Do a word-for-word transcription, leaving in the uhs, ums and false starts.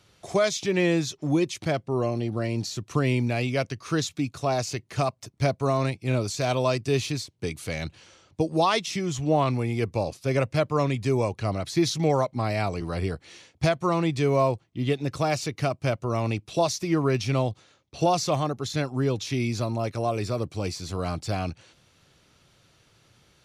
Question is, which pepperoni reigns supreme? Now, you got the crispy classic cupped pepperoni, you know, the satellite dishes. Big fan. But why choose one when you get both? They got a pepperoni duo coming up. See, this is more up my alley right here. Pepperoni duo, you're getting the classic cup pepperoni, plus the original, plus one hundred percent real cheese, unlike a lot of these other places around town.